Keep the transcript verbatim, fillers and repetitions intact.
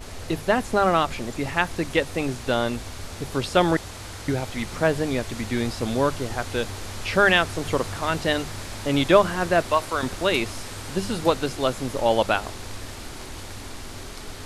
if that's not an option, if you have to get things done, if for some reason you have to be present, you have to be doing some work, you have to churn out some sort of content, and you don't have that buffer in place, this is what this lesson's all about.